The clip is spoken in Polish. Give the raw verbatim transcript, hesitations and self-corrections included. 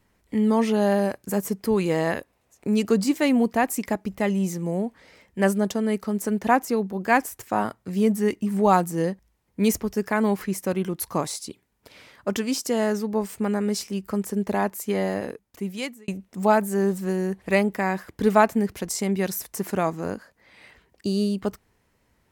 Może zacytuję: niegodziwej mutacji kapitalizmu naznaczonej koncentracją bogactwa, wiedzy i władzy, niespotykaną w historii ludzkości. Oczywiście Zubow ma na myśli koncentrację tej wiedzy i władzy w rękach prywatnych przedsiębiorstw cyfrowych i pod